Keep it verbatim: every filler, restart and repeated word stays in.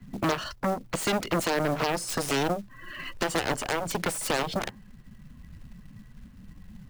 machten, sind in seinem Haus zu sehen, das er als einziges Zeichen